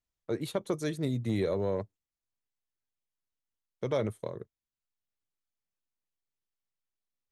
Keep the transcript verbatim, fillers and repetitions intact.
Also ich habe tatsächlich eine Idee, aber ja, deine Frage.